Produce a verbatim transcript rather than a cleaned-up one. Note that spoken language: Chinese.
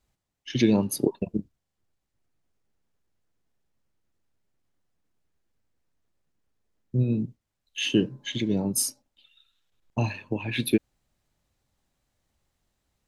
是这个样子，我同意。嗯，是是这个样子。哎，我还是觉得，